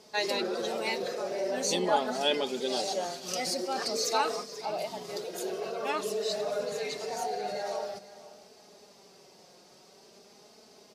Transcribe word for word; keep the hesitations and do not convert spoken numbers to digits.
Immer einmal gewinnen. Er ist super toll, aber er hat ja nichts.